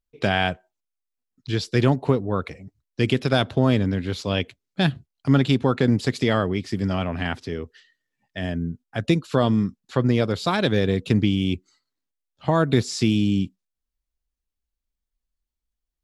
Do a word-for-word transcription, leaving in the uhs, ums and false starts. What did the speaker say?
that just, they don't quit working. They get to that point and they're just like, eh, I'm going to keep working sixty hour weeks, even though I don't have to. And I think from, from the other side of it, it can be hard to see